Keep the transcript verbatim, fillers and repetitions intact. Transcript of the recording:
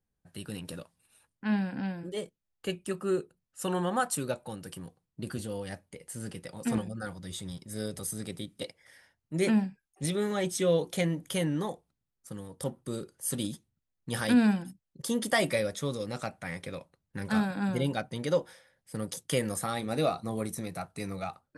っていくねんけど。うんうん。で、結局、そのまま中学校の時も陸上をやって続けて、おそのうん。女の子と一緒にずーっと続けていって。で、うん。自分は一応、県、県の、そのトップスリーに入っ、うん。近畿大会はちょうどなかったんやけど、なんうか、出れんんかってんけど、その県のさんいまでは上り詰めたっていうのが